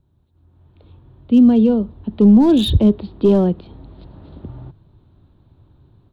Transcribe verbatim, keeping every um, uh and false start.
Ты мое, а ты можешь это сделать?